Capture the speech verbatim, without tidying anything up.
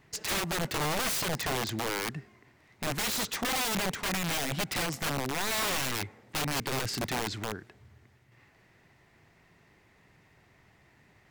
Tell them to listen to his word. In verses twenty-eight and twenty-nine, he tells them why they need to listen to his word.